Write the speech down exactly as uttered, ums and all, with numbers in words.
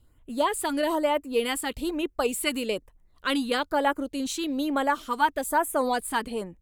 या संग्रहालयात येण्यासाठी मी पैसे दिलेत आणि या कलाकृतींशी मी मला हवा तसा संवाद साधेन.